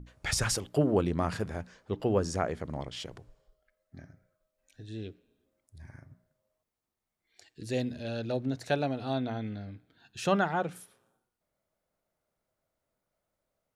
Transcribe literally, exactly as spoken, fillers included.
بإحساس القوة اللي ما أخذها، القوة الزائفة من وراء الشابو. نعم. عجيب. نعم. زين، لو بنتكلم الآن عن شلون أعرف